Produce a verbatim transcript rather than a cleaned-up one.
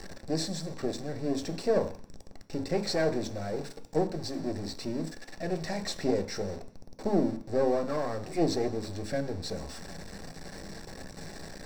This is the prisoner he is to kill. He takes out his knife, opens it with his teeth, and attacks Pietro, who, though unarmed, is able to defend himself.